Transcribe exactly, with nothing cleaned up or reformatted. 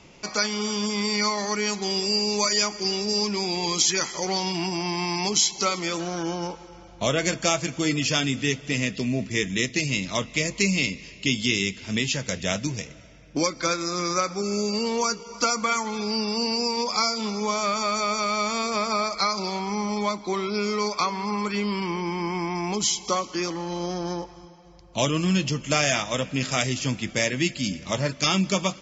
يعرضوا ويقولوا سحر مستمر. और अगर काफिर कोई निशानी देखते हैं तो मुंह फेर लेते हैं और कहते हैं कि ये एक हमेशा का जादू है. وَكَذَّبُوا وَاتَّبَعُوا أَهْوَاءَهُمْ وَكُلُّ أَمْرٍ مُسْتَقِرٌّ. और उन्होंने झुटलाया और अपनी ख्वाहिशों की पैरवी की और हर काम का वक्त